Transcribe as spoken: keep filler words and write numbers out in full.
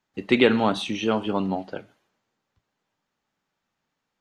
est également un sujet environnemental.